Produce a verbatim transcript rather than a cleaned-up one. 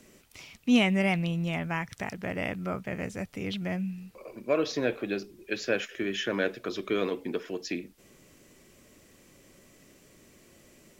Milyen reménnyel vágtál bele ebbe a bevezetésben? Valószínűleg, hogy az összeesküvés elméletek azok olyanok, mint a foci.